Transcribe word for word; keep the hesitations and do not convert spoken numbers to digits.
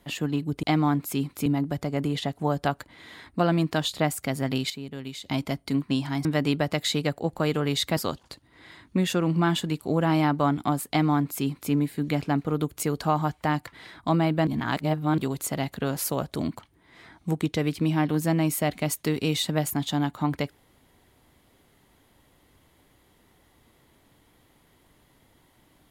Első légúti emanci megbetegedések voltak, valamint a stressz kezeléséről is ejtettünk néhány szenvedélybetegségek okairól és kezott. Műsorunk második órájában az emanci című független produkciót hallhatták, amelyben nágevan gyógyszerekről szóltunk. Vukicevics Mihályló zenei szerkesztő és Vesna Csanak hangtek.